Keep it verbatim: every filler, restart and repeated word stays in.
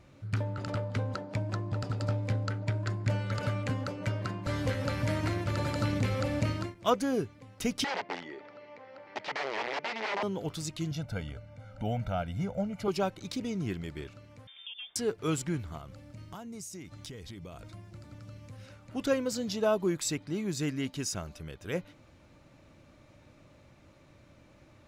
Adı Tekin Bey'i. iki bin yirmi bir yılının otuz ikinci tayı. Doğum tarihi on üç Ocak iki bin yirmi bir. Özgün Han. Annesi Kehribar. Bu tayımızın cilago yüksekliği yüz elli iki santimetre,